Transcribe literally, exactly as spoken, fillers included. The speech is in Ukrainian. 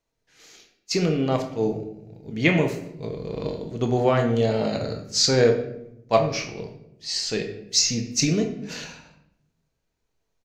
Ціни на нафту, об'єми видобування – це порушило всі, всі ціни.